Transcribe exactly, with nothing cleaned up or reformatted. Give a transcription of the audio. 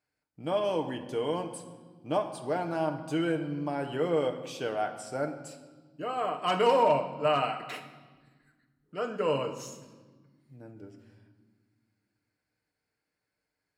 No, we don't. Not when I'm doing my Yorkshire accent. Yeah, I know, like Nando's. Nando's.